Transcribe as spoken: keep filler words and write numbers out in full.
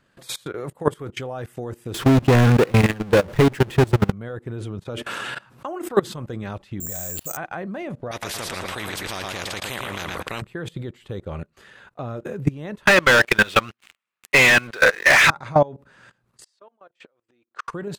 of course, with July fourth this weekend and uh, patriotism and Americanism and such, I want to throw something out to you guys. I, I may have brought this up on a previous podcast. I can't remember, but I'm curious to get your take on it. Uh, the anti-Americanism and uh, how so much of the criticism